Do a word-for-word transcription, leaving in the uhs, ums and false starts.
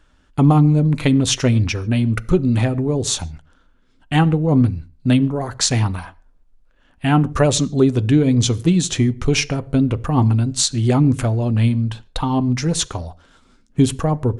Among them came a stranger named Pudd'nhead Wilson, and a woman named Roxana. And presently the doings of these two pushed up into prominence a young fellow named Tom Driscoll, whose proper